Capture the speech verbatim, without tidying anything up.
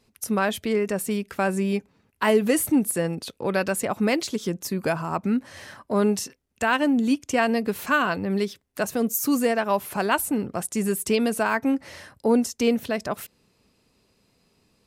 Zum Beispiel, dass sie quasi allwissend sind oder dass sie auch menschliche Züge haben. Und darin liegt ja eine Gefahr, nämlich, dass wir uns zu sehr darauf verlassen, was die Systeme sagen und denen vielleicht auch